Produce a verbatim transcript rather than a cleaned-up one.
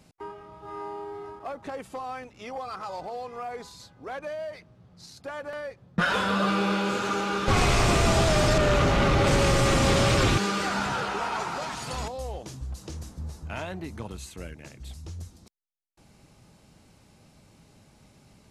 Okay, fine. You want to have a horn race? Ready? Steady. That's the horn. And it got us thrown out.